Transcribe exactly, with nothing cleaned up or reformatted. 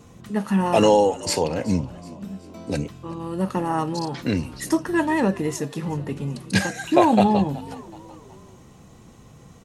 だからあのそうね、うん、何あだからもう、うん、ストックがないわけですよ基本的に。だから今日も